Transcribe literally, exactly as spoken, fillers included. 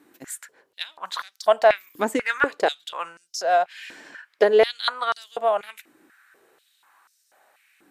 ist. Ja, und schreibt drunter, was ihr gemacht habt. Und äh, dann lernen andere darüber und haben